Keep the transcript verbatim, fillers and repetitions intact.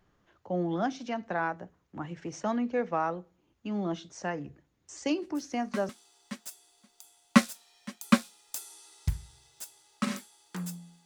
com um lanche de entrada, uma refeição no intervalo e um lanche de saída. cem por cento das